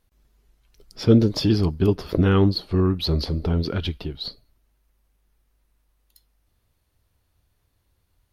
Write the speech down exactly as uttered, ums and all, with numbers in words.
Sentences are built of nouns, verbs, and sometimes adjectives.